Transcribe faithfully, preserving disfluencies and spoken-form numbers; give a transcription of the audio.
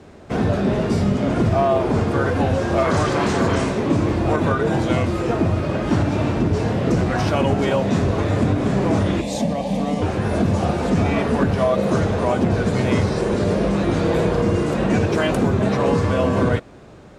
Uh, vertical, uh, horizontal zoom, or vertical zoom. And a shuttle wheel. Scrub through as we need, or jog through the project as we need. And the transport controls available right